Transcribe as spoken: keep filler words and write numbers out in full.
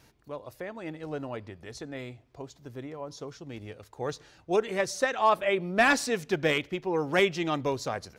Well, a family in Illinois did this, and they posted the video on social media, of course. What has set off a massive debate. People are raging on both sides of this.